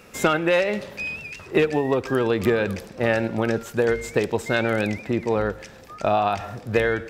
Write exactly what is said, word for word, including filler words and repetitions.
Sunday, it will look really good. And when it's there at Staples Center and people are uh, there